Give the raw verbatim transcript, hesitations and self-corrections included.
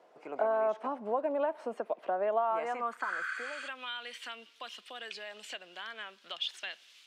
Uh, pa, Boga mi, lepo sam se popravila. Jesi? Ja imam osamnaest kilograma, ali sam posle porođaja jedno sedam dana došla sve